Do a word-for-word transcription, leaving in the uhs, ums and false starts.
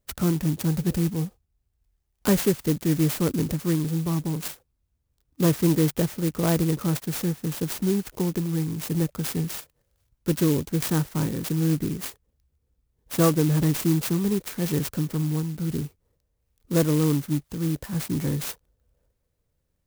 the contents onto the table. I sifted through the assortment of rings and baubles, my fingers deftly gliding across the surface of smooth golden rings and necklaces, bejeweled with sapphires and rubies. Seldom had I seen so many treasures come from one booty, let alone from three passengers.